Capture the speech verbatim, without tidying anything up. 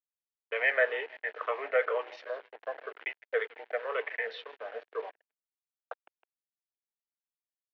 La même année, des travaux d'agrandissement sont entrepris avec notamment la création d'un restaurant.